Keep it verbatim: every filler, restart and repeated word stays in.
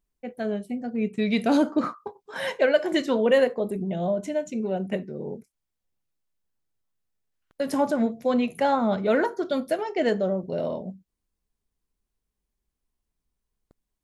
겠다는 생각이 들기도 하고 연락한 지 좀 오래됐거든요. 친한 친구한테도. 자주 못 보니까 연락도 좀 뜸하게 되더라고요.